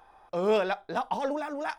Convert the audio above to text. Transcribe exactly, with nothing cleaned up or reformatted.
เออแล้วแล้วอ๋อรู้แล้วรู้แล้ว